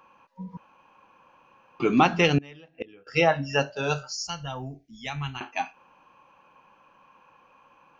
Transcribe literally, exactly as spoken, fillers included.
Son oncle maternel est le réalisateur Sadao Yamanaka.